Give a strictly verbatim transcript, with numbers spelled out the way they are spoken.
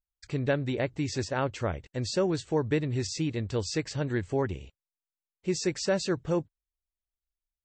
condemned the ecthesis outright, and so was forbidden his seat until six hundred forty. His successor Pope